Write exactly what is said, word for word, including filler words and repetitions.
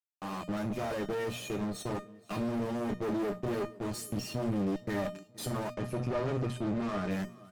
a mangiare pesce, non so, a Monopoli oppure posti simili che sono effettivamente sul mare,